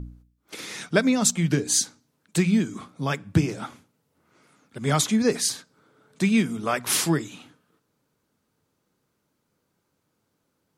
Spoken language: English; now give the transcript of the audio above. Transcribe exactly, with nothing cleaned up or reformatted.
Let me ask you this. Do you like beer? Let me ask you this. Do you like free?